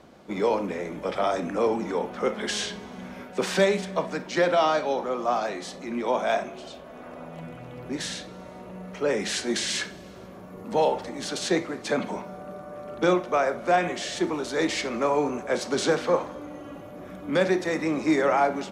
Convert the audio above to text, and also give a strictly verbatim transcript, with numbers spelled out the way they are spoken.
Your name, but I know your purpose. The fate of the Jedi Order lies in your hands. This place, this vault, is a sacred temple, built by a vanished civilization known as the Zeffo. Meditating here, I was